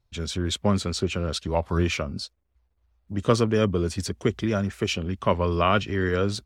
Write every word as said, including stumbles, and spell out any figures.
emergency response and search and rescue operations. Because of their ability to quickly and efficiently cover large areas